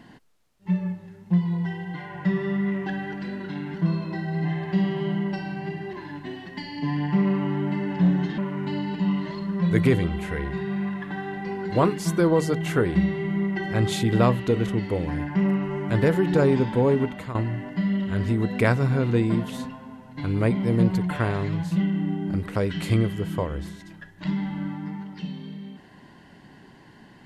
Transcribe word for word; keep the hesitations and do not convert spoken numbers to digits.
The Giving Tree. Once there was a tree, and she loved a little boy, and every day the boy would come, and he would gather her leaves and make them into crowns and play king of the forest.